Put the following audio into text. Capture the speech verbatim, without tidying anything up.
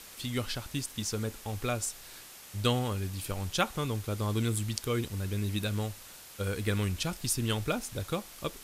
figures chartistes qui se mettent en place dans les différentes charts. Hein. Donc là, dans la dominance du Bitcoin, on a bien évidemment euh, également une charte qui s'est mise en place, d'accord. Hop,